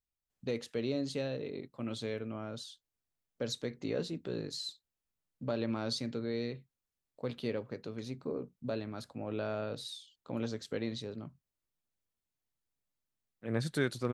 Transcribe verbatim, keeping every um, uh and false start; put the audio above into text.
de experiencia, de conocer nuevas perspectivas y pues vale más, siento que cualquier objeto físico vale más como las, como las experiencias, ¿no? En eso estoy totalmente